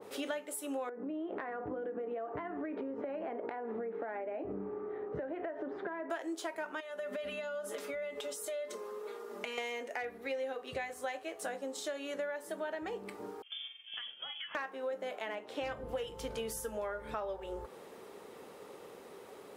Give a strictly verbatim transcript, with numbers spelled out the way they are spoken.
If you'd like to see more of me, I upload a video every Tuesday and every Friday. So hit that subscribe button, check out my other videos if you're interested. And I really hope you guys like it so I can show you the rest of what I make. I'm happy with it and I can't wait to do some more Halloween.